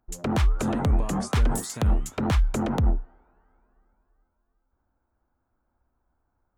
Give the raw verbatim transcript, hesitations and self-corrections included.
Tigerbox demo sound.